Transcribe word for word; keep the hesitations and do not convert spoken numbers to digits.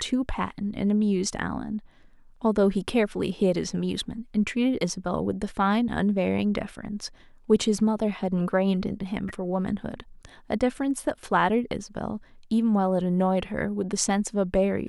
too patent and amused Alan, although he carefully hid his amusement and treated Isabel with the fine, unvarying deference which his mother had ingrained into him for womanhood, a deference that flattered Isabel even while it annoyed her with the sense of a barrier